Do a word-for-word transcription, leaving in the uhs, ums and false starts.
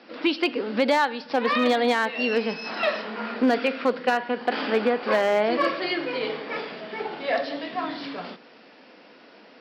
Spíš ty videa, víš co, bychom měli nějaký, že na těch fotkách je prst vidět, veď. Chci zase jezdit. Je, a čem je káška?